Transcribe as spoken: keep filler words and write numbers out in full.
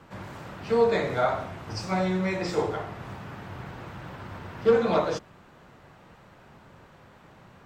氷点が一番有名でしょうか。けれども私